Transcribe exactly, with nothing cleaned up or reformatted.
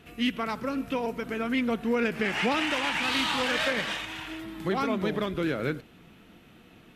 Y para pronto, Pepe Domingo, tu L P. ¿Cuándo va a salir tu L P? Muy pronto, muy pronto ya.